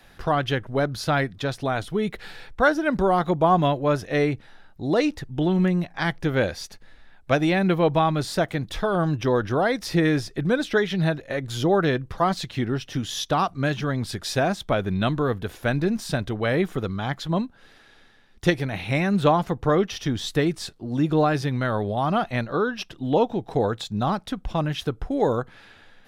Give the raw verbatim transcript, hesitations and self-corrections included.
Project website just last week, President Barack Obama was a late-blooming activist. By the end of Obama's second term, George writes, his administration had exhorted prosecutors to stop measuring success by the number of defendants sent away for the maximum, taken a hands-off approach to states legalizing marijuana, and urged local courts not to punish the poor